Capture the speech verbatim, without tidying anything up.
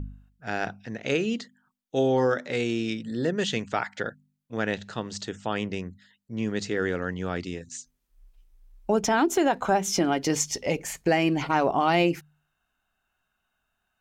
uh, an aid or a limiting factor when it comes to finding new material or new ideas? Well, to answer that question, I just explain how I